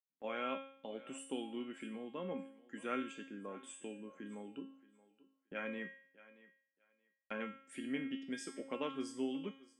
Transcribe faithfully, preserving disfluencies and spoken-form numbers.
Bayağı alt üst olduğu bir film oldu ama güzel bir şekilde alt üst olduğu film oldu. Yani yani filmin bitmesi o kadar hızlı oldu